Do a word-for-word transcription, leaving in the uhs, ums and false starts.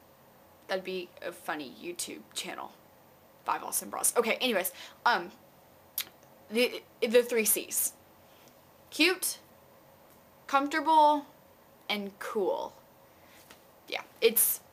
That'd be a funny YouTube channel. Five Awesome Bras. Okay, anyways, um, the, the three C's. Cute, comfortable, and cool. Yeah, it's